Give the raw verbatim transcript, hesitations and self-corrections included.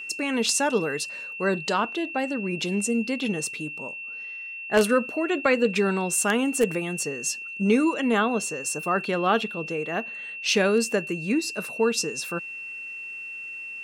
Spanish settlers were adopted by the region's indigenous people. As reported by the journal Science Advances, new analysis of archaeological data shows that the use of horses for